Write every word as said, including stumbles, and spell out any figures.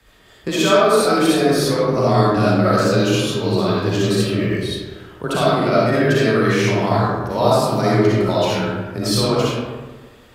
It shows us to understand the scope of the harm done by residential schools on Indigenous communities. We're talking about intergenerational harm, the loss of language and culture, and so much